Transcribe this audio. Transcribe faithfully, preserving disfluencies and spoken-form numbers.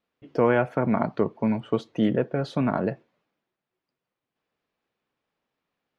Pittore affermato, con un suo stile personale.